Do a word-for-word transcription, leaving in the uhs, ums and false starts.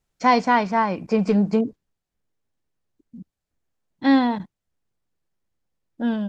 ใช่ใช่ใช่จริงจริงจริงเอออืม